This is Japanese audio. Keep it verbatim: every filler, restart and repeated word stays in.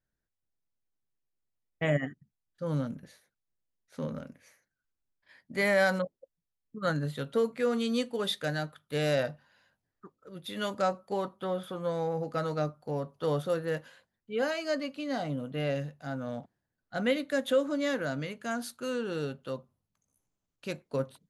ええ、そうなんです。そうなんです。で、あの、そうなんですよ。東京にに校しかなくて、うちの学校とその他の学校と、それで試合ができないので、あの、アメリカ、調布にあるアメリカンスクールと結構